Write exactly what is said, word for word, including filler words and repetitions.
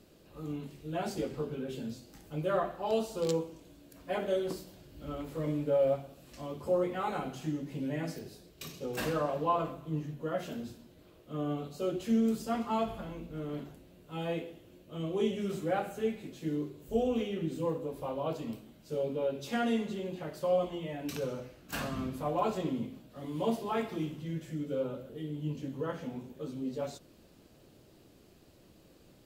um, landscape populations. And there are also evidence uh, from the uh, Koreana to Pinensis. So there are a lot of integrations. Uh, so to sum up, um, uh, I, uh, we use RedThick to fully resolve the phylogeny. So the challenge in taxonomy and uh, um, phylogeny are most likely due to the integration, as we just